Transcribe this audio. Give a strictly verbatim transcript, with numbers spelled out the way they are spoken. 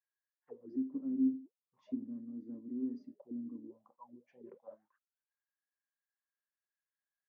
yavuze ko ari inshingano za buri wese kubungabunga umuco nyarwanda